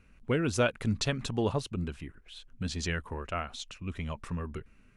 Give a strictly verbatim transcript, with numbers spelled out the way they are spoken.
"Where is that contemptible husband of yours?" Missus Eyrecourt asked, looking up from her book.